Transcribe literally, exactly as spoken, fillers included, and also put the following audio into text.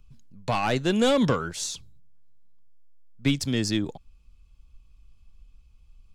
by the numbers, beats Mizzou